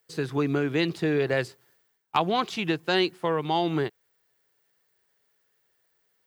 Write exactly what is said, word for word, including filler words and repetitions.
as we move into it, as I want you to think for a moment